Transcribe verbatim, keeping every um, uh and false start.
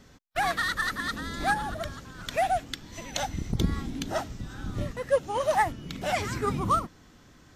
Good boy. That's a good boy.